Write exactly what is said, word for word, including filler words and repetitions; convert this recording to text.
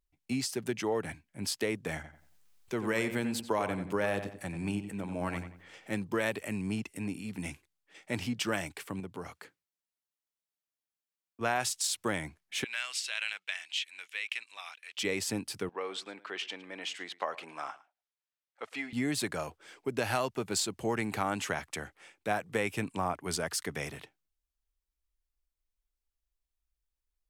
east of the Jordan, and stayed there. The ravens brought him bread and meat in the morning, and bread and meat in the evening, and he drank from the brook. Last spring, Chanel sat on a bench in the vacant lot adjacent to the Roseland Christian Ministries parking lot. A few years ago, with the help of a supporting contractor, that vacant lot was excavated.